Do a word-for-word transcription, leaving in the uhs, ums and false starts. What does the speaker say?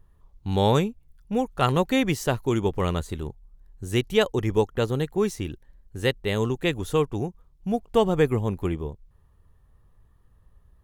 মই মোৰ কাণকেই বিশ্বাস কৰিব পৰা নাছিলো যেতিয়া অধিবক্তাজনে কৈছিল যে তেওঁলোকে গোচৰটো মুক্তভাৱে গ্ৰহণ কৰিব।